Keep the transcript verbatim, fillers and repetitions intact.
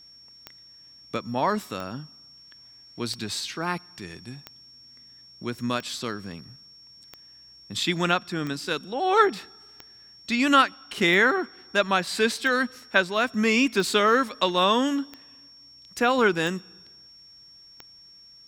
But Martha was distracted with much serving. And she went up to him and said, Lord, do you not care that my sister has left me to serve alone? Tell her then